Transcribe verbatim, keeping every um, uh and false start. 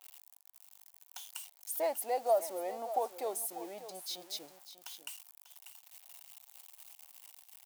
Steeti Lagos nwere nnukwu oke osimiri dị iche iche.